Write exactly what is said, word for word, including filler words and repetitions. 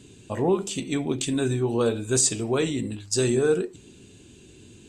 Rock iwakken ad yuɣal d aselway n Lezzayer.